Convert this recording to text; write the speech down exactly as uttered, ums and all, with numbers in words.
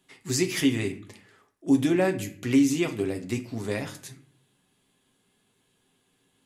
Vous écrivez « Au-delà du plaisir de la découverte,